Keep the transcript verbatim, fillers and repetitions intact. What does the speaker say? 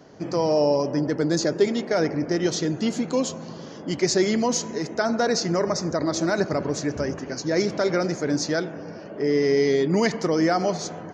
De independencia técnica, de criterios científicos y que seguimos estándares y normas internacionales para producir estadísticas. Y ahí está el gran diferencial eh, nuestro, digamos,